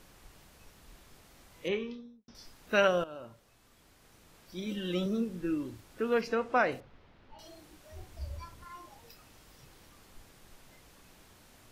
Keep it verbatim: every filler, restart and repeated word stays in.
Eita! Que lindo! Tu gostou, pai?